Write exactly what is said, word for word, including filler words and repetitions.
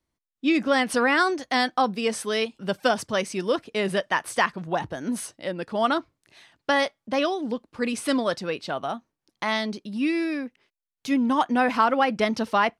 You glance around, and obviously the first place you look is at that stack of weapons in the corner. But they all look pretty similar to each other, and you do not know how to identify